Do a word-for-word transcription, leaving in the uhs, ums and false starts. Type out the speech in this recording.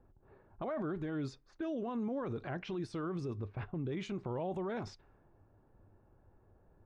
However, there's still one more that actually serves as the foundation for all the rest.